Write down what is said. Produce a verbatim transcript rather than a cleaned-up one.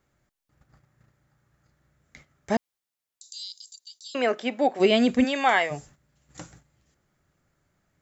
Мелкие буквы я не понимаю.